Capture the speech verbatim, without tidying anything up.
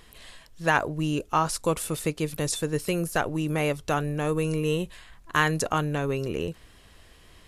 that we ask God for forgiveness for the things that we may have done knowingly and unknowingly.